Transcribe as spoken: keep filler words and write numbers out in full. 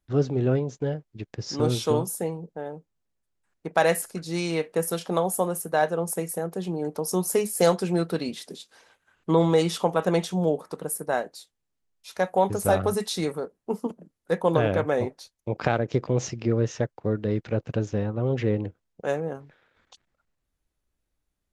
Duas milhões, né, de No pessoas show, lá. sim. É. E parece que de pessoas que não são da cidade eram seiscentos mil. Então são seiscentos mil turistas num mês completamente morto para a cidade. Acho que a conta sai Bizarro. positiva, É, o, economicamente. o cara que conseguiu esse acordo aí pra trazer ela é um gênio. É mesmo.